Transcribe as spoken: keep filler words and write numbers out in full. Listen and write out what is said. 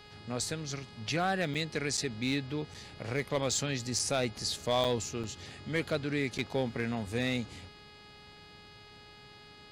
Nós temos diariamente recebido reclamações de sites falsos, mercadoria que compra e não vem,